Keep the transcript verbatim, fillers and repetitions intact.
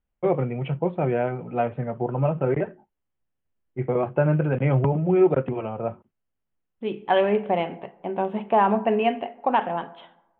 Luego aprendí muchas cosas, había, la de Singapur no me la sabía y fue bastante entretenido, un juego muy educativo, la verdad. Sí, algo diferente. Entonces quedamos pendientes con la revancha.